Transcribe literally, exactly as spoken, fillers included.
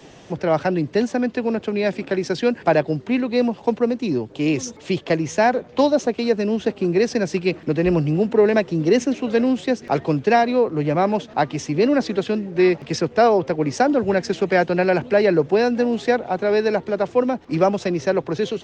Estamos trabajando intensamente con nuestra unidad de fiscalización para cumplir lo que hemos comprometido, que es fiscalizar todas aquellas denuncias que ingresen, así que no tenemos ningún problema que ingresen sus denuncias, al contrario, lo llamamos a que si ven una situación de que se está obstaculizando algún acceso peatonal a las playas, lo puedan denunciar a través de las plataformas y vamos a iniciar los procesos.